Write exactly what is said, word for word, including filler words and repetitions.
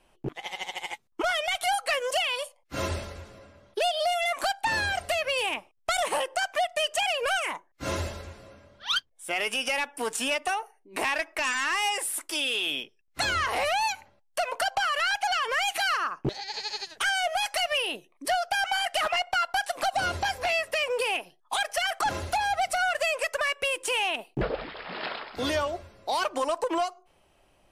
माना कि वो गंजे लिल्ली मैडम को ताड़ते भी हैं, पर है तो अपने टीचर ही ना। सर जी जरा पूछिए तो घर कहाँ है इसकी? कहाँ है? तुमको बारात लाना है का? आना कभी, जूता मार के हमारे पापा तुमको वापस भेज देंगे और चार कुत्ते भी छोड़ देंगे तुम्हारे पीछे। ले आओ और बोलो तुम लोग।